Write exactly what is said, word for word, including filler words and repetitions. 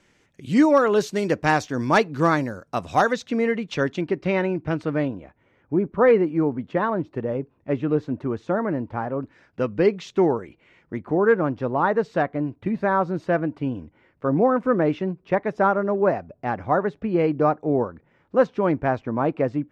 You are listening to Pastor Mike Greiner of Harvest Community Church in Kittanning, Pennsylvania. We pray that you will be challenged today as you listen to a sermon entitled The Big Story, recorded on July the second, two thousand seventeen. For more information, check us out on the web at harvest p a dot org. Let's join Pastor Mike as he